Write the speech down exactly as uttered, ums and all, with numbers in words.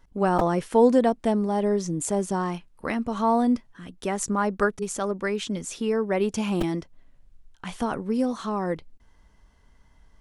Well, I folded up them letters and says I, Grandpa Holland, I guess my birthday celebration is here ready to hand. I thought real hard.